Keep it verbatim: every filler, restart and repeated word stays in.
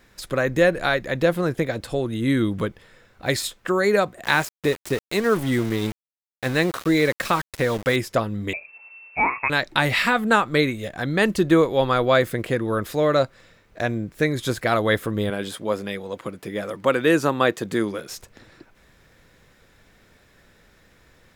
But I did. I, I definitely think I told you, but I straight up asked it to interview me and then create a cocktail based on me. And I, I have not made it yet. I meant to do it while my wife and kid were in Florida, and things just got away from me, and I just wasn't able to put it together. But it is on my to-do list.